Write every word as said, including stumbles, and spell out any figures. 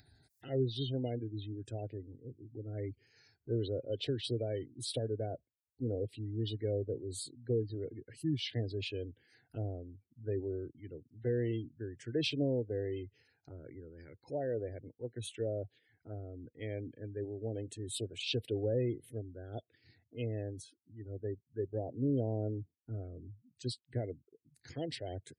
I was just reminded as you were talking, when I, there was a, a church that I started at, you know, a few years ago that was going through a, a huge transition. Um, they were, you know, very, very traditional, very, uh, you know, they had a choir, they had an orchestra, um, and, and they were wanting to sort of shift away from that. And, you know, they, they brought me on, um, just kind of contract